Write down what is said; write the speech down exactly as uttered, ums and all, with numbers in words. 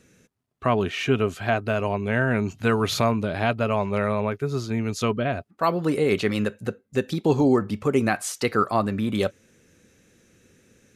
probably should have had that on there, and there were some that had that on there, and I'm like, this isn't even so bad. Probably age. I mean, the, the, the people who would be putting that sticker on the media